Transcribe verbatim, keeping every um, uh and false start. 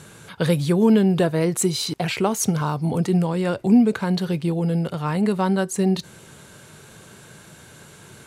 Regionen der Welt sich erschlossen haben und in neue, unbekannte Regionen reingewandert sind.